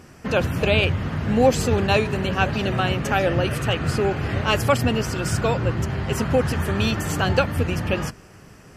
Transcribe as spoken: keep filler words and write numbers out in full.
Under threat, more so now than they have been in my entire lifetime. So as First Minister of Scotland, it's important for me to stand up for these principles.